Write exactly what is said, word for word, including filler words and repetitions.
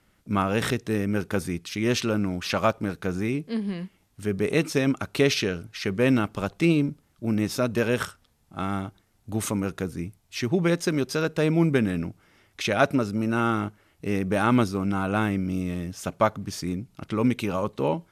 מערכת מרכזית, שיש לנו שרת מרכזי, mm-hmm. ובעצם הקשר שבין הפרטים הוא נעשה דרך הגוף המרכזי, שהוא בעצם יוצר את האמון בינינו. כשאת מזמינה באמזון נעליים מספק בסין, את לא מכירה אותו,